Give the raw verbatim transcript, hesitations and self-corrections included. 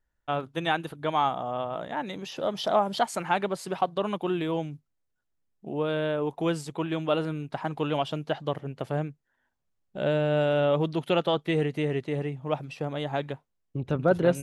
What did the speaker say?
الدنيا عندي في الجامعة آه، يعني مش مش مش أحسن حاجة، بس بيحضرونا كل يوم و... وكويز كل يوم بقى، لازم امتحان كل يوم عشان تحضر، أنت فاهم. آه، والدكتورة تقعد تهري تهري تهري، والواحد مش فاهم أي حاجة. انت في أنت بدري يا اسطى؟